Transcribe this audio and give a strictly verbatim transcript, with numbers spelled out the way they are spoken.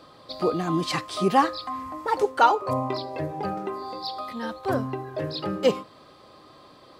Sebut nama Syakira, madu kau. Kenapa? Eh,